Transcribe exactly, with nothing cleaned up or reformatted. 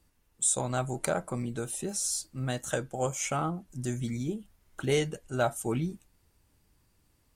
Son avocat commis d'office, maître Brochant de Villiers, plaide la folie.